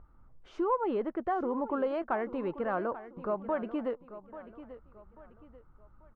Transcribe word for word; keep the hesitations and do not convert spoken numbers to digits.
ஷூவை எதுக்கு தான் ரூமுக்குள்ளேயே கழட்டி வைக்கிறாளோ, கப்படிக்குது.